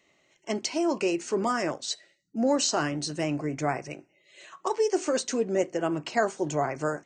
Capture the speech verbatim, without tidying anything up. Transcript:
and tailgate for miles. More signs of angry driving. I'll be the first to admit that I'm a careful driver,